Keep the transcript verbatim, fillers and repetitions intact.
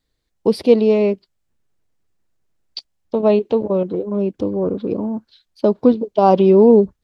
उसके लिए। तो वही तो बोल रही हूँ, वही तो बोल रही हूँ, सब कुछ बता रही हूँ।